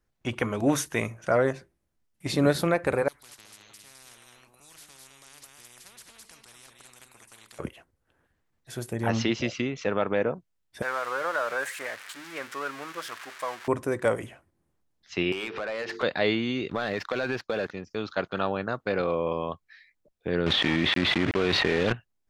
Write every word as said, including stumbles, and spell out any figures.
y que me guste, ¿sabes? Y si no es una carrera, pues, eso estaría Ah, muy sí, sí, padre. sí, ser barbero. Ser barbero, la verdad es que aquí en todo el mundo se ocupa un corte de cabello. Sí, por ahí, escue- ahí, bueno, hay escuelas de escuelas, tienes que buscarte una buena, pero, pero sí, sí, sí, puede ser.